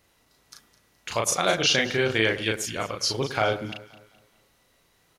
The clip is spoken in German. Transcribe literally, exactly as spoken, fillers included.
Trotz aller Geschenke reagiert sie aber zurückhaltend.